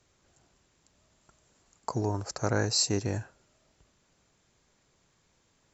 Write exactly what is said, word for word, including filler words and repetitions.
клон вторая серия